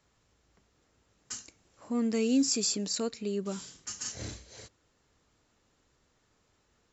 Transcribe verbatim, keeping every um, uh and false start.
honda инси семьсот либо